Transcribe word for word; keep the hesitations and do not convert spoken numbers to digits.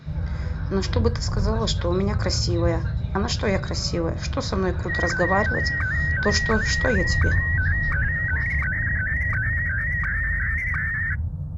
Ну, что бы ты сказала, что у меня красивая? А на что я красивая? Что со мной круто разговаривать? То, что, что я тебе?